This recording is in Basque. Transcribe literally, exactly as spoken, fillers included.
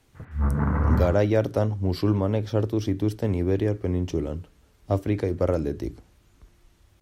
Garai hartan musulmanek sartu zituzten Iberiar penintsulan, Afrika iparraldetik.